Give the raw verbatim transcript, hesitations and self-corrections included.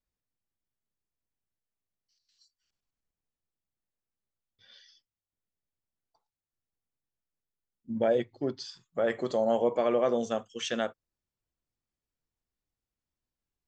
Bah écoute, bah écoute, on en reparlera dans un prochain appel.